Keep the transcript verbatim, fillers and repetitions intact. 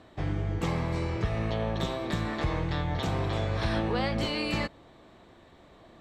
Where do you